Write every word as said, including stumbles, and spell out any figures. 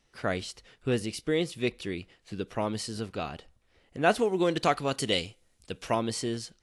Christ, who has experienced victory through the promises of God. And that's what we're going to talk about today, the promises